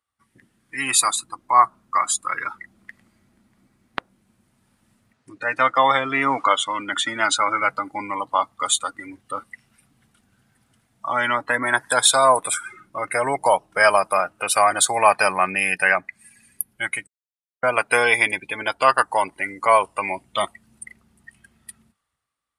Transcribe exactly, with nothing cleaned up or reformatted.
viisastetta pakkasta ja mutta ei täällä kauhean liukas onneksi. Sinänsä on hyvä, että on kunnolla pakkastakin, mutta ainoa, että ei mennä tässä autossa oikein luko pelata, että saa aina sulatella niitä ja nytkin päällä töihin, niin piti mennä takakonttin kautta, mutta